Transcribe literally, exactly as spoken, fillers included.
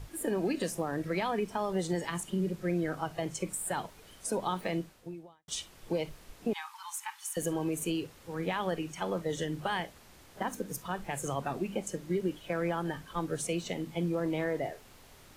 Listen, we just learned reality television is asking you to bring your authentic self. So often we watch with, you know, a little skepticism when we see reality television, but that's what this podcast is all about. We get to really carry on that conversation and your narrative.